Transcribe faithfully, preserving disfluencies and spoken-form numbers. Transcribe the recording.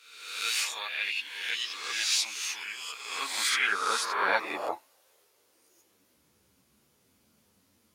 avec une compagnie de commerçants de fourrure reconstruit le poste au lac des Pins.